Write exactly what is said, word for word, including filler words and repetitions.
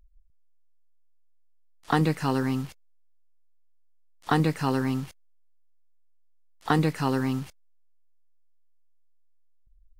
Undercoloring. Undercoloring. Undercoloring.